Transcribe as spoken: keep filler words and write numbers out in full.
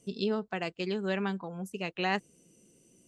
para que ellos duerman con música clásica